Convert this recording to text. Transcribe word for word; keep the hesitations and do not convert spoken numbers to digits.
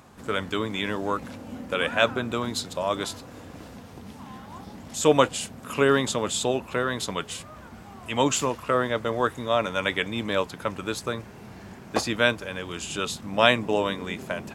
that I'm doing the inner work that I have been doing since August. So much clearing, so much soul clearing, so much emotional clearing I've been working on, and then I get an email to come to this thing, this event, and it was just mind-blowingly fantastic.